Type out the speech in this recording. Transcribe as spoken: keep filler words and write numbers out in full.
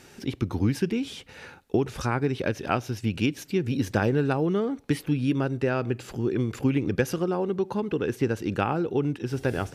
Ich begrüße dich und frage dich als erstes, wie geht's dir? Wie ist deine Laune? Bist du jemand, der mit Früh- im Frühling eine bessere Laune bekommt oder ist dir das egal und ist es dein erster